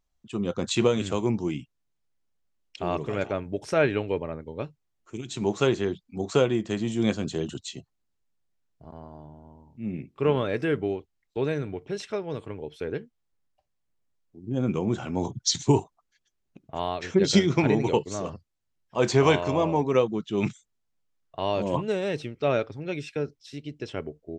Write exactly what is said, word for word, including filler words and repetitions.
좀 약간 지방이 음. 적은 부위 아, 쪽으로 그럼 가자. 약간 목살 이런 거 말하는 건가? 그렇지, 목살이 제일, 목살이 돼지 중에선 제일 좋지. 아, 음, 그러면 애들 뭐 너네는 뭐 편식하거나 그런 거 없어 애들? 우리는 너무 잘 먹어가지고 아, 그래서 약간 편식은 가리는 게 뭐가 없어. 없구나. 아, 제발 그만 아, 먹으라고 좀. 아, 어, 좋네. 지금 딱 약간 성장기 시가, 시기 때 잘 먹고.